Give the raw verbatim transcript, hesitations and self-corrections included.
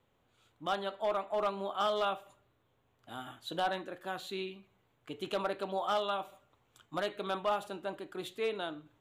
Banyak orang-orang mu'alaf. Nah, saudara yang terkasih, ketika mereka mu'alaf, mereka membahas tentang kekristenan.